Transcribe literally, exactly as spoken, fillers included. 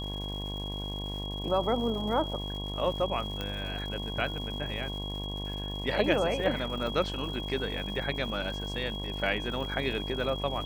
يبقى برافو لمراتك. آه طبعًا، إحنا بنتعلم منها يعني. دي حاجة أيوه، أساسية أيوه. إحنا ما نقدرش نقول غير كده، يعني دي حاجة ما أساسية أنتِ فعايزاني أقول حاجة غير كده؟ لأ طبعًا.